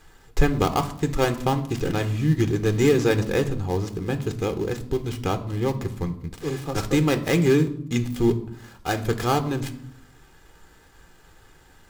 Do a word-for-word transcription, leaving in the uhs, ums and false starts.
September achtzehnhundertdreiundzwanzig an einem Hügel in der Nähe seines Elternhauses in Manchester, U S-Bundesstaat New York, gefunden. Unfassbar. Nachdem ein Engel ihn zu einem vergrabenen